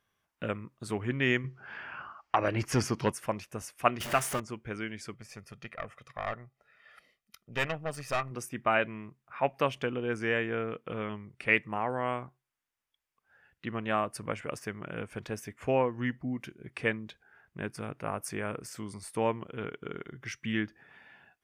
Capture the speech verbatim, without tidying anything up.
ähm, so hinnehmen. Aber nichtsdestotrotz fand ich das, fand ich das dann so persönlich so ein bisschen zu dick aufgetragen. Dennoch muss ich sagen, dass die beiden Hauptdarsteller der Serie, ähm, Kate Mara, die man ja zum Beispiel aus dem äh, Fantastic Four Reboot äh, kennt, ne, da hat sie ja Susan Storm äh, äh, gespielt,